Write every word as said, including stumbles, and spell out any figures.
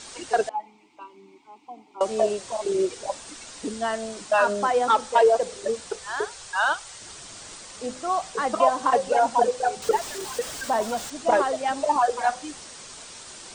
di, di dengan apa yang terjadi sebelumnya itu ada hal yang berbeda, banyak juga hal yang